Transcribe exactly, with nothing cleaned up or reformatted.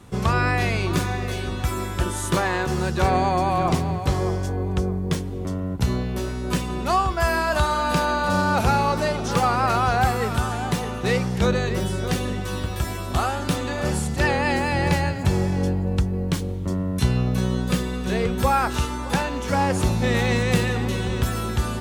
Mine, and slam the door. No matter how they tried, they couldn't understand. They washed and dressed him